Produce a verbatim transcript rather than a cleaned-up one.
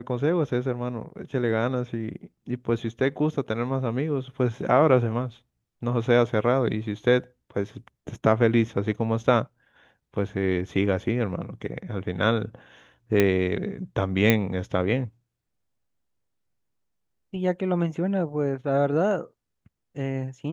consejo es ese, hermano. Échele ganas y, y pues si usted gusta tener más amigos, pues ábrase más. No sea cerrado. Y si usted pues está feliz así como está, pues eh, siga así, hermano, que al final eh, también está bien. Y ya que lo menciona, pues la verdad, eh, sí,